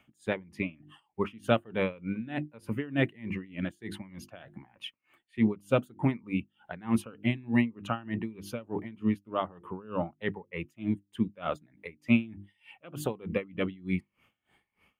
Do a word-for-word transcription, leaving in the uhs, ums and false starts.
seventeen, where she suffered a, neck, a severe neck injury in a six women's tag match. She would subsequently announce her in-ring retirement due to several injuries throughout her career on April eighteenth, two thousand eighteen episode of W W E